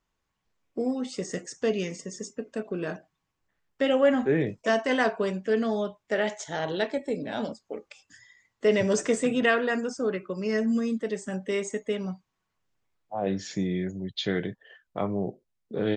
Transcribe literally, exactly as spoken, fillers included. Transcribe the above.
Uy, esa experiencia es espectacular. Pero bueno, Sí, ya te la cuento en otra charla que tengamos, porque tenemos que seguir hablando sobre comida. Es muy interesante ese tema. ay, sí, es muy chévere. Amo.